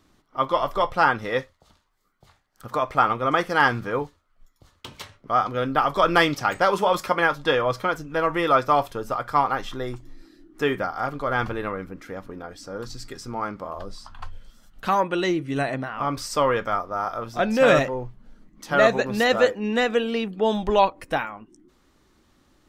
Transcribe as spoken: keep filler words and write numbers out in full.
I've got I've got a plan here. I've got a plan. I'm going to make an anvil. Right, I'm going to, I've got a name tag. That was what I was coming out to do. I was coming out to, then I realised afterwards that I can't actually do that. I haven't got an anvil in our inventory, have we? No. So let's just get some iron bars. Can't believe you let him out. I'm sorry about that. It was a I knew terrible, it. Terrible never, mistake. never, never leave one block down.